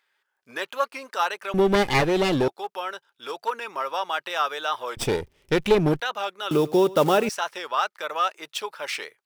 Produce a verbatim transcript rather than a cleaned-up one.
Networking કાર્યક્રમોમાં આવેલા લોકો પણ લોકોને મળવા માટે આવેલા હોય છે, એટલે મોટાભાગના લોકો તમારી સાથે વાત કરવા ઇચ્છુક હશે.